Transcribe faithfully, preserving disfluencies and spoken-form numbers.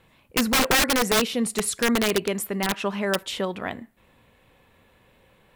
is when organizations discriminate against the natural hair of children.